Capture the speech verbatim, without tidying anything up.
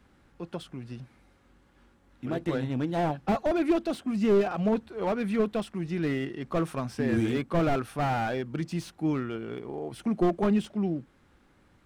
autosclusi imagine menya on be vi autosclusi a mot on be vi autosclusi les écoles françaises école alpha British school school ko ko ni school